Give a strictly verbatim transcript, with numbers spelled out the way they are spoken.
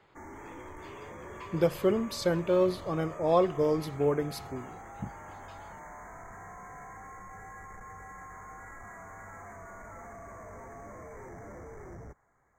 The film centers on an all-girls boarding school.